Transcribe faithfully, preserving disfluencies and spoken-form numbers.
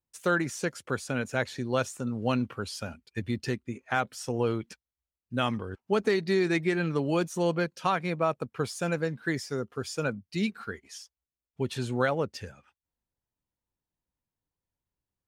thirty-six percent. It's actually less than one percent if you take the absolute numbers. What they do, they get into the woods a little bit, talking about the percent of increase or the percent of decrease, which is relative.